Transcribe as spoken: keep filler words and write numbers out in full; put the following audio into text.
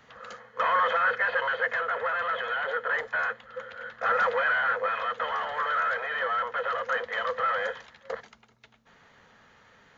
No, no sabes qué, se me hace que anda fuera de la ciudad hace treinta. Anda fuera, al rato va a volver a venir y va a empezar a taitear otra vez.